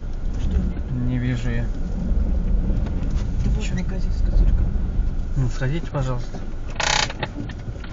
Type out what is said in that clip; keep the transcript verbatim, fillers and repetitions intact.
Что? Не вижу я. Да вот магазин с козырьком. Ну, сходите, пожалуйста.